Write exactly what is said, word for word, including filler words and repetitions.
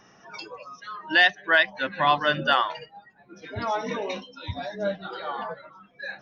Let's break the problem down.